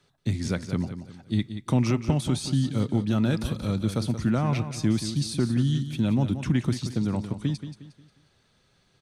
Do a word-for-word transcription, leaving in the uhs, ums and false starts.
Exactement. Et quand je pense aussi euh, au bien-être, euh, de façon plus large, c'est aussi celui finalement de tout l'écosystème de l'entreprise.